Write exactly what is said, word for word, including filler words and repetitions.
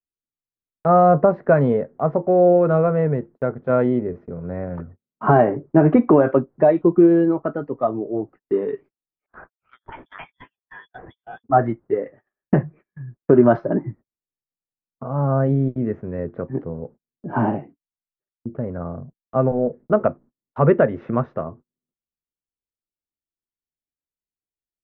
ああ、確かに、あそこ、眺めめちゃくちゃいいですよね。はい。なんか結構やっぱ外国の方とかも多くて、混じって撮りましたね。ああ、いいですね。ちょっと、はい。見たいな。あの、なんか、食べたりしました？